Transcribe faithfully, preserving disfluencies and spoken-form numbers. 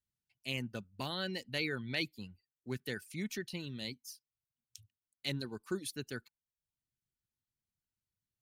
and the bond that they are making with their future teammates and the recruits that they're